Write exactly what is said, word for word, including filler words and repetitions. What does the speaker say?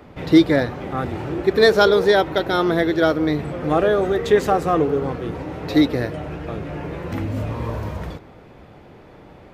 ठीक है। हाँ जी। कितने सालों से आपका काम है गुजरात में? हमारे हो गए छः सात साल हो गए वहाँ पे। ठीक है।